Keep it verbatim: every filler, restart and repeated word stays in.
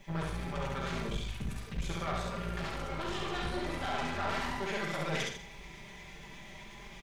Moją wrażliwość. Przepraszam. To się wystarczy. Tak, to się wystarczy.